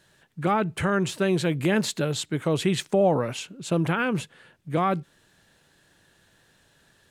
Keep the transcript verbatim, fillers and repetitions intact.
God turns things against us because he's for us. Sometimes God